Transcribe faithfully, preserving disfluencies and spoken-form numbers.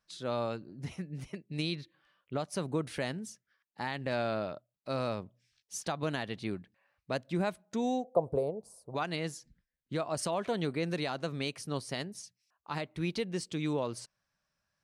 uh, they need lots of good friends and uh, a stubborn attitude. But you have two complaints. One is your assault on Yogendra Yadav makes no sense. I had tweeted this to you also.